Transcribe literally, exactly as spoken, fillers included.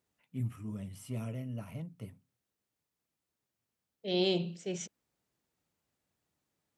influenciar en la gente. Sí, sí, sí.